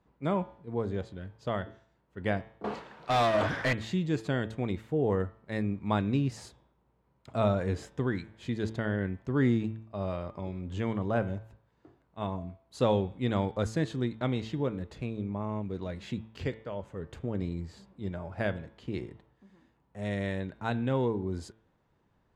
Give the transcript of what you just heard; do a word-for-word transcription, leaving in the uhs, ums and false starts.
No, it was yesterday. Sorry, forgot. Uh, and she just turned twenty-four, and my niece uh, is three. She just turned three uh, on June eleventh. Um, so, you know, essentially, I mean, she wasn't a teen mom, but like she kicked off her twenties, you know, having a kid. Mm-hmm. And I know it was